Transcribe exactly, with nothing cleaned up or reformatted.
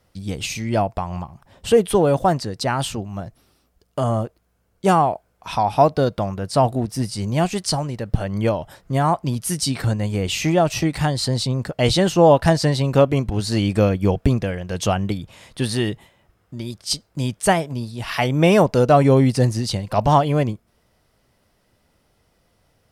也需要帮忙。所以作为患者家属们，呃，要好好的懂得照顾自己，你要去找你的朋友，你要你自己可能也需要去看身心科。诶，先说看身心科并不是一个有病的人的专利，就是你你在你还没有得到忧郁症之前，搞不好因为你